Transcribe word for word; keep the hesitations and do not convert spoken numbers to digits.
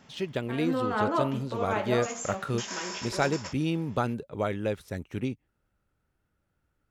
چھِ جنگلی زو ذٲژن ہٕنٛز واریاہ ركھہٕ، مِثالے بھیم بنٛدھ وایلڈ لایف سینکچری